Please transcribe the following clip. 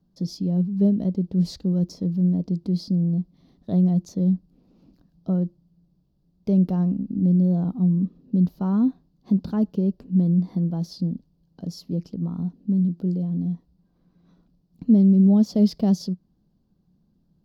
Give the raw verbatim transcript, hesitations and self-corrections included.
så siger, hvem er det, du skriver til? Hvem er det, du sådan ringer til? Og dengang mindede om min far. Han drak ikke, men han var sådan også virkelig meget manipulerende. Men min mors ekskæreste